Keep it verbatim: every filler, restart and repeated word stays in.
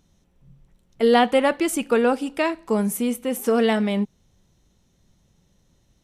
La terapia psicológica consiste solamente